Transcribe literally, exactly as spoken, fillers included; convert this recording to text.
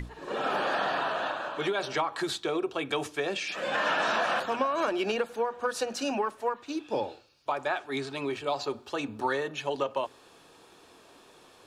Would you ask Jacques Cousteau to play Go Fish? Come on, you need a four-person team. We're four people. By that reasoning, we should also play bridge, hold up a...